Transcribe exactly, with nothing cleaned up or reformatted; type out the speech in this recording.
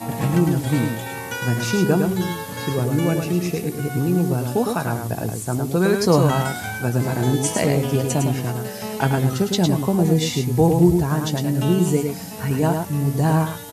היו נבים, ואנשים גם כאילו היו אנשים שהאמינו והלכו אחריו, ואז שמו אותו בבית סוהר, ואז אמר, אני מצטער, יצא משם. אבל אני חושבת שהמקום הזה שבו הוא טען שאני נביא זה היה מודע